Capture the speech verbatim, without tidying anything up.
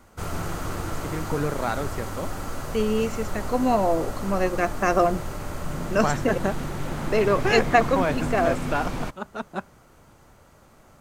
Es que tiene un color raro, ¿cierto? Sí, sí, está como, como desgastadón. No sé, pero está complicado.